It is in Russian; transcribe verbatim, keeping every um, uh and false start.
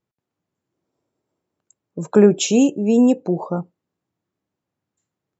включи винни пуха